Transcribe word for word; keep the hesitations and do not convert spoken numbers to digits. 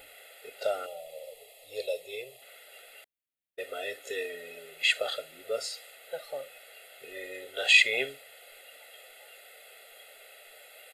את הילדים, למעט משפחת ביבס. נכון. נשים,